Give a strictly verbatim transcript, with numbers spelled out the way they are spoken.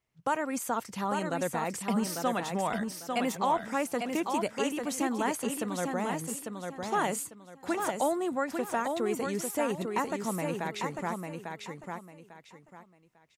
buttery soft Italian buttery leather soft bags, Italian and so much more. And, so and it's all priced at fifty to eighty percent less than similar brands. Plus, Quince only works with factories that use safe and ethical manufacturing practices.